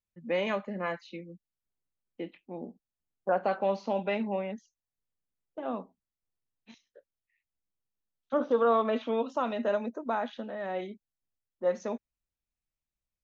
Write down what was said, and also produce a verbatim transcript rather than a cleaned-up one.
bem alternativo, que tipo, pra tá com o som bem ruim, assim. Então, porque provavelmente o orçamento era muito baixo, né? Aí deve ser um